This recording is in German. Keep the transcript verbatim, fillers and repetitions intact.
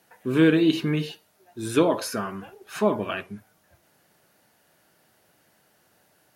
würde ich mich sorgsam vorbereiten.